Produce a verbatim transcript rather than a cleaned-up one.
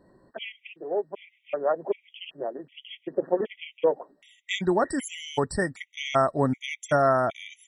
And what is your take uh, on uh,